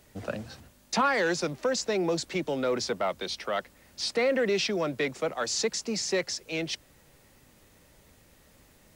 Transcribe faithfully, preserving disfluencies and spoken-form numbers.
things. Tires, the first thing most people notice about this truck, standard issue on Bigfoot are sixty-six inch